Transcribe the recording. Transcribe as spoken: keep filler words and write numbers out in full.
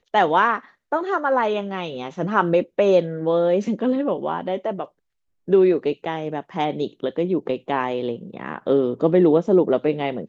แต่ว่าต้องทำอะไรยังไงอ่ะฉันทำไม่เป็นเว้ยฉันก็เลยบอกว่าได้แต่แบบดูอยู่ไกลๆแบบแพนิคแล้วก็อยู่ไกลๆอะไรอย่างเงี้ยเออก็ไม่รู้ว่าสรุปแล้วเป็นไงเหมือน